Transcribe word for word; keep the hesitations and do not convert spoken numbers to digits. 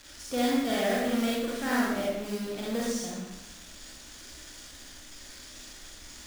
Stand there in a profound bedroom and listen.